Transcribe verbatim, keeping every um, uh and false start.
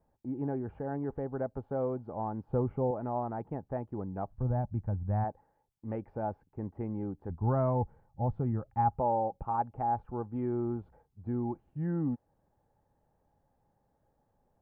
you, you know, you're sharing your favorite episodes on social and all, and I can't thank you enough for that, because that makes us continue to grow. Also, your Apple podcast reviews do huge